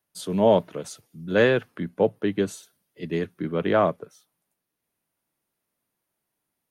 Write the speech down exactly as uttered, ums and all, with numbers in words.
Sun otras, bler plü poppigas ed eir plü variadas.